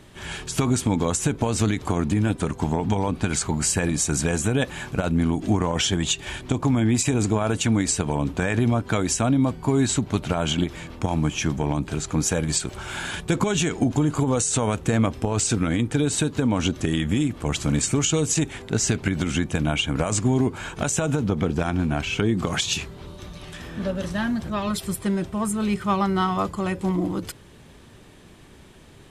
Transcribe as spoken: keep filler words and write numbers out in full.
Stoga smo goste pozvali koordinatorku volonterskog servisa Zvezdare, Radmilu Urošević. Tokom emisije razgovarat ćemo i sa volonterima, kao i sa onima koji su potražili pomoć u volonterskom servisu. Takođe, ukoliko vas ova tema posebno interesujete, možete i vi, poštovani slušalci, da se pridružite našem razgovoru, a sada dobar dan našoj gošći. Dobar dan, hvala što ste me pozvali i hvala na ovako lepom uvodu.